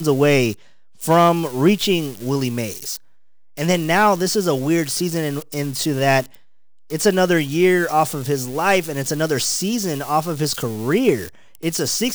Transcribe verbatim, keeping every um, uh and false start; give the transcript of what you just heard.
away from reaching Willie Mays. And then now this is a weird season in, into that it's another year off of his life and it's another season off of his career. It's a six